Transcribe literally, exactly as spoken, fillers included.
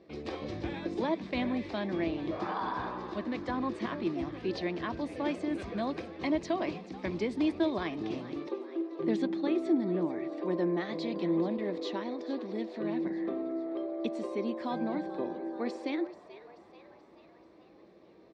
Let family fun reign with a McDonald's Happy Meal featuring apple slices, milk, and a toy from Disney's The Lion King. There's a place in the north where the magic and wonder of childhood live forever. It's a city called North Pole, where Santa